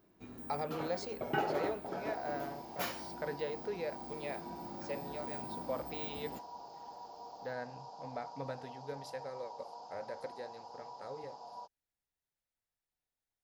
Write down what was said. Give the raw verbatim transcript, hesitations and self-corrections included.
Alhamdulillah sih saya untungnya, eee, pas kerja itu ya punya senior yang suportif dan memba membantu juga misalnya kalau ada kerjaan yang kurang tahu ya